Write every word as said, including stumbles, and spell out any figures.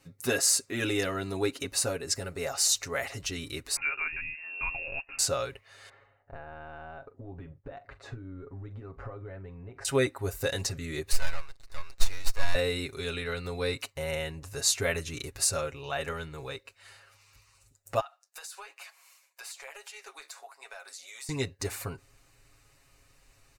this earlier in the week episode is going to be our strategy episode. Uh, we'll be back to regular programming next week with the interview episode on the, on the Tuesday earlier in the week and the strategy episode later in the week. But this week, the strategy that we're talking about is using a different